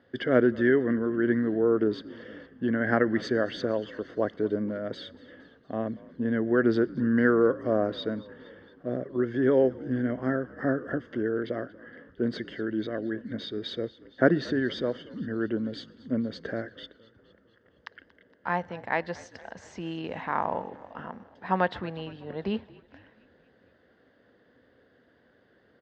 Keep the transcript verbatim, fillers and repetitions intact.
we try to do when we're reading the Word is, you know, how do we see ourselves reflected in this? Um, you know, where does it mirror us and uh, reveal, you know, our, our, our fears, our insecurities, our weaknesses? So how do you see yourself mirrored in this in this text? I think I just see how um, how much we need unity.